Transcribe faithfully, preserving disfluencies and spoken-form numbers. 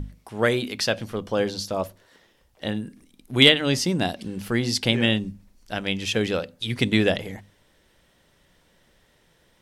great, accepting for the players and stuff. And we hadn't really seen that. And Freese came yeah. in, I mean, just shows you, like, you can do that here.